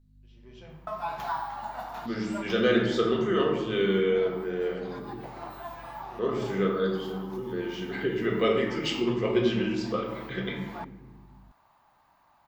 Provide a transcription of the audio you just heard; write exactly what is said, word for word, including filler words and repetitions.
J'y vais jamais. Mais je suis jamais allé tout seul non plus, hein. Puis, euh, mais, euh, non, je suis jamais allé tout seul non plus, mais j'y vais, je vais pas avec d'autres chevaux non plus. En fait, j'y vais juste pas.